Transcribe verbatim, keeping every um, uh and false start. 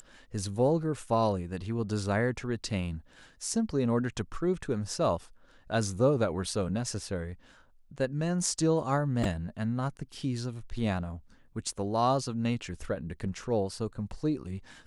his vulgar folly that he will desire to retain, simply in order to prove to himself, as though that were so necessary, that men still are men and not the keys of a piano, which the laws of nature threaten to control so completely